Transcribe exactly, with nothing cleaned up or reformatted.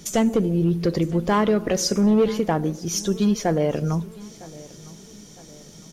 assistente di diritto tributario presso l'Università degli Studi di Salerno.